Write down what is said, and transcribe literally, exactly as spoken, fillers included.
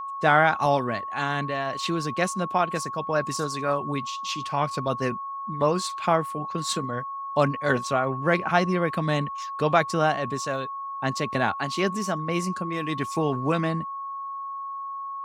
Sarah Allred, and uh, she was a guest in the podcast a couple episodes ago, which she talked about the most powerful consumer on earth. So I re- highly recommend go back to that episode and check it out. And she has this amazing community full of women